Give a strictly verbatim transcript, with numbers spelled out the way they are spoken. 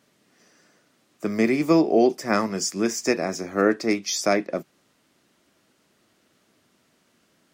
The medieval old town is listed as a heritage site of